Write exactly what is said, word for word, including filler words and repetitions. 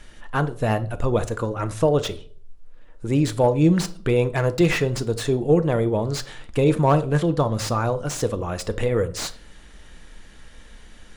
and then a poetical anthology. These volumes, being an addition to the two ordinary ones, gave my little domicile a civilized appearance.